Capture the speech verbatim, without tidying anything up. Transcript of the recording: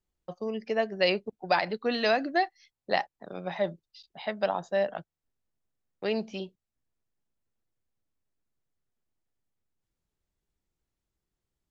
على طول كده زيكم وبعد كل وجبة. لا ما بحبش، بحب العصاير اكتر. وانتي؟